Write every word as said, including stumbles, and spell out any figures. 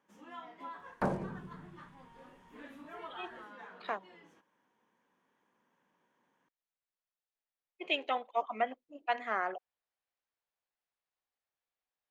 ค่ะที่จริงตรงตัวค่ะมันมีปัญหา